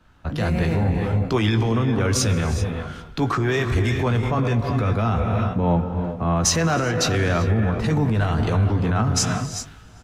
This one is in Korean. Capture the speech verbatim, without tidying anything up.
밖에 안 되고, 또 일본은 열세 명, 또 그 외에 백 위권에 포함된 국가가 뭐 어, 세 나라를 제외하고 뭐 태국이나 영국이나